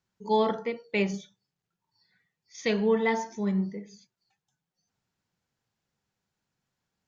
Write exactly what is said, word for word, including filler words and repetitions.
corte, peso, según las fuentes.